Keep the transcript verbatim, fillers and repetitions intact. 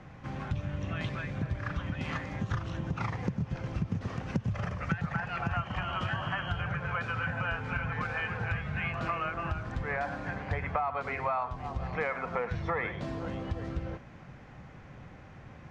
Katie Barber, meanwhile, clear over the first three.